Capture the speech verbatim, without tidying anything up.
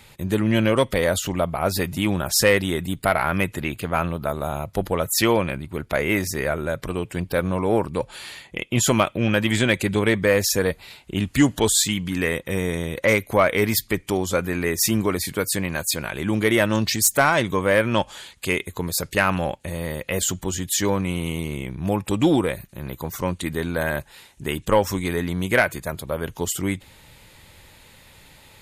dell'Unione Europea sulla base di una serie di parametri che vanno dalla popolazione di quel paese al prodotto interno lordo, insomma una divisione che dovrebbe essere il più possibile eh, equa e rispettosa delle singole situazioni nazionali. L'Ungheria non ci sta, il governo che come sappiamo eh, è su posizioni molto dure eh, nei confronti del, dei profughi e degli immigrati, tanto da aver costruito